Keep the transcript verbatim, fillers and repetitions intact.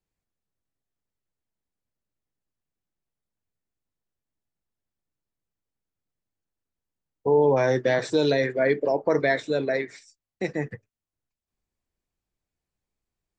ओ भाई bachelor life भाई, proper bachelor life.